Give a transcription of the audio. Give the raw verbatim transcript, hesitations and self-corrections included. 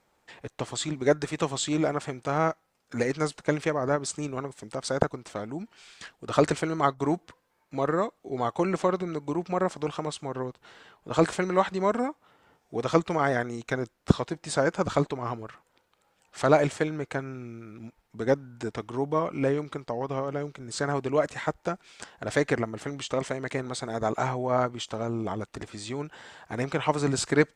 التفاصيل بجد، في تفاصيل انا فهمتها لقيت ناس بتتكلم فيها بعدها بسنين، وانا فهمتها في ساعتها كنت في علوم. ودخلت الفيلم مع الجروب مرة، ومع كل فرد من الجروب مرة، فدول خمس مرات. ودخلت الفيلم لوحدي مرة، ودخلته مع يعني كانت خطيبتي ساعتها دخلته معاها مرة. فلا الفيلم كان بجد تجربة لا يمكن تعوضها ولا يمكن نسيانها. ودلوقتي حتى أنا فاكر لما الفيلم بيشتغل في أي مكان، مثلا قاعد على القهوة بيشتغل على التلفزيون، أنا يمكن حافظ السكريبت